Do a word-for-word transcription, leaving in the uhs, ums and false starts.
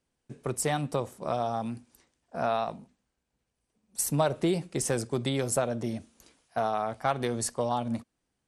procentov um, uh, smrti, ki se zgodijo zaradi uh, kardiovaskularnih